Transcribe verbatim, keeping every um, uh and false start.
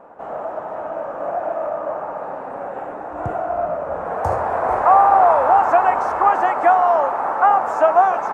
Oh, what an exquisite goal! Absolute